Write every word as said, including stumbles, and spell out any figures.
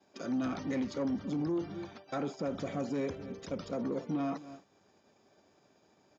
ጠና ገሊጾም ዝምሉ አርስታት ዝሓዘ ጸብጻብ ልኡኽና